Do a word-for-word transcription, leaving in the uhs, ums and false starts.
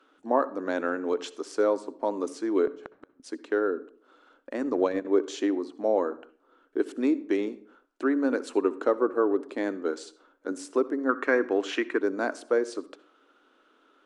marked the manner in which the sails upon the Sea-Witch had been secured, and the way in which she was moored. If need be, three minutes would have covered her with canvas, and slipping her cable, she could in that space of time